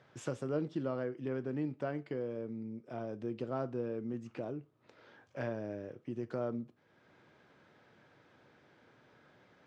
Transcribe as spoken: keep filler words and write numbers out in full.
Ça, ça donne qu'il aurait, il avait donné une tank euh, à, de grade euh, médical. Euh, puis il était comme...